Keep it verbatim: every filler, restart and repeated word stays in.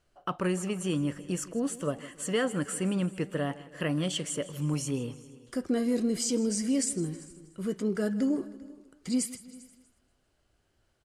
о произведениях искусства, связанных с именем Петра, хранящихся в музее. Как, наверное, всем известно, в этом году триста